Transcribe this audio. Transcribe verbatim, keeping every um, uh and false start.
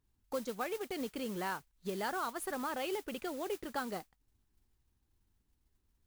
கொஞ்சம் வழி விட்டு நிக்கிறீங்களா? எல்லாரும் அவசரமா ரயில பிடிக்க ஓடிட்டு இருக்காங்க.